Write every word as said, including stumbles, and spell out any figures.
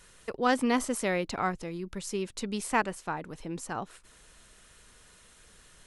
It was necessary to Arthur, you perceive, to be satisfied with himself.